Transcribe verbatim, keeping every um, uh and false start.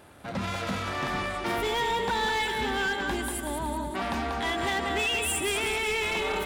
Fill my heart with song and let me sing